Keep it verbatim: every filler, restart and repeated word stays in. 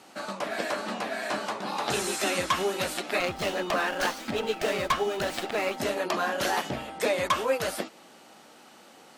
Ini gaya gue gak suka ya jangan marah. Ini gaya gue gak suka ya jangan marah. Gaya gue gak suka